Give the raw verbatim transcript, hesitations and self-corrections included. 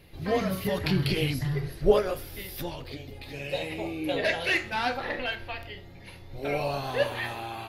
What a fucking game! What a fucking game! Wow!